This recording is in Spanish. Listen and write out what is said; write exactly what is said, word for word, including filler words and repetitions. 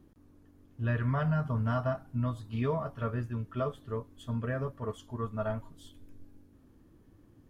la hermana donada nos guió a través de un claustro sombreado por oscuros naranjos.